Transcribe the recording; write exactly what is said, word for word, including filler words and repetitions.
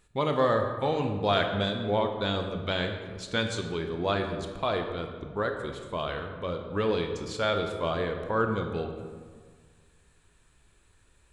One of our own black men walked down the bank, ostensibly to light his pipe at the breakfast fire, but really to satisfy a pardonable